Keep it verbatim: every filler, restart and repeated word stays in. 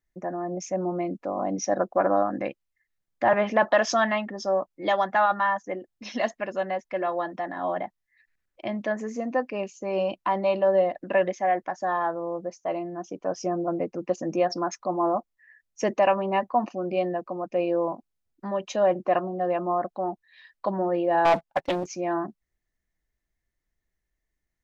¿no? En ese momento, en ese recuerdo donde tal vez la persona incluso le aguantaba más de las personas que lo aguantan ahora. Entonces siento que ese anhelo de regresar al pasado, de estar en una situación donde tú te sentías más cómodo, se termina confundiendo, como te digo, mucho el término de amor con comodidad, atención.